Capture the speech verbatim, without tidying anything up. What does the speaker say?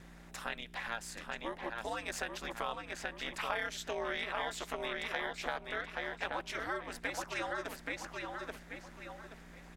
tiny passage. Tiny we're, we're pulling essentially from the entire story and also from the entire chapter. And what you heard was basically only the basically only the basically only the